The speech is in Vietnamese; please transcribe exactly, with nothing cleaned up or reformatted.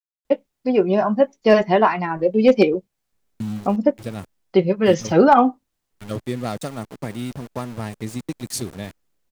Ví dụ như ông thích chơi thể loại nào để tôi giới thiệu? Ừm, Ông có thích xem nào. tìm hiểu về Thì lịch đầu sử không? đầu tiên vào chắc là cũng phải đi tham quan vài cái di tích lịch sử này.